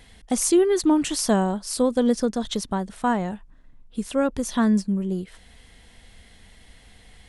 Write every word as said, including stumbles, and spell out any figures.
As soon as Montresor saw the little Duchess by the fire, he threw up his hands in relief.